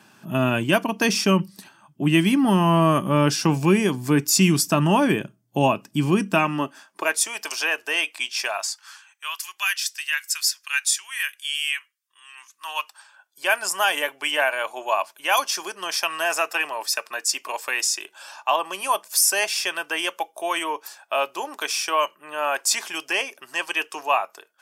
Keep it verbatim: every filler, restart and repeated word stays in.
Я про те, що уявімо, що ви в цій установі, от, і ви там працюєте вже деякий час. І от ви бачите, як це все працює, і ну от, я не знаю, як би я реагував. Я, очевидно, що не затримався б на цій професії. Але мені от все ще не дає покою е, думка, що е, цих людей не врятувати.